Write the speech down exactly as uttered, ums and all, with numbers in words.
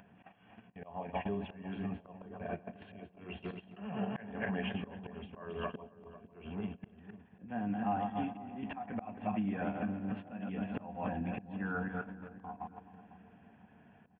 you know, how many fields are used and stuff like that, to see if there's, there's kind of information out there as far as what there's a need. Then uh, you, you talk about the, uh, the study itself, and because you're uh,